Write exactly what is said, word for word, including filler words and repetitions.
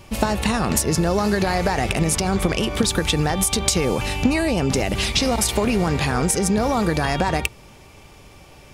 Five pounds, is no longer diabetic, and is down from eight prescription meds to two. Miriam did. She lost forty-one pounds, is no longer diabetic,